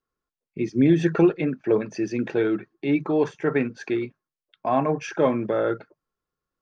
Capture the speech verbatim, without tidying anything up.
His musical influences include Igor Stravinsky, Arnold Schoenberg,